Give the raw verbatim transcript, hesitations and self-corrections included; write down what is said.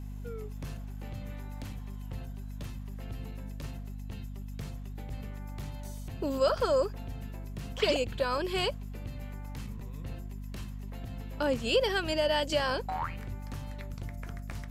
वो क्या एक क्राउन है? और ये रहा मेरा राजा।